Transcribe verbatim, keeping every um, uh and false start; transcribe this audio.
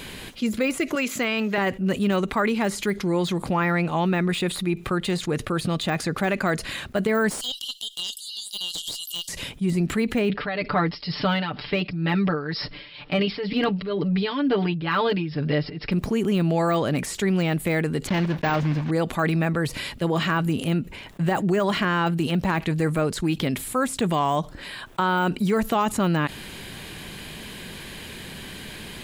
He's basically saying that, you know, the party has strict rules requiring all memberships to be purchased with personal checks or credit cards, but there are using prepaid credit cards to sign up fake members. And he says, you know, beyond the legalities of this, it's completely immoral and extremely unfair to the tens of thousands of real party members that will have the imp- that will have the impact of their votes weakened. First of all, um, your thoughts on that?